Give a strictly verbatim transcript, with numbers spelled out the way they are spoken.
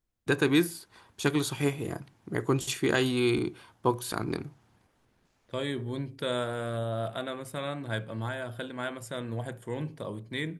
داتابيز بشكل صحيح، يعني ما يكونش فيه اي بوكس عندنا. طيب وانت، انا مثلا هيبقى معايا، هخلي معايا مثلا واحد فرونت او اتنين،